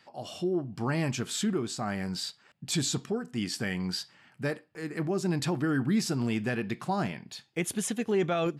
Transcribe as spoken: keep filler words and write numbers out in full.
a whole branch of pseudoscience to support these things that it wasn't until very recently that it declined. It's specifically about